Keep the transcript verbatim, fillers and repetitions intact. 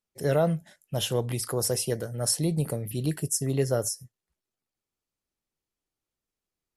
Иран, нашего близкого соседа, наследником великой цивилизации.